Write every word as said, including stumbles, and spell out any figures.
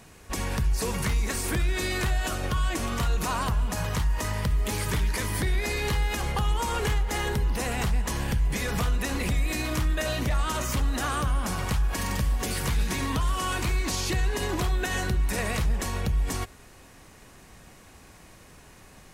So wie es früher einmal war. Ich will Gefühle ohne Ende. Wir waren den Himmel ja so nah. Ich will die magischen Momente.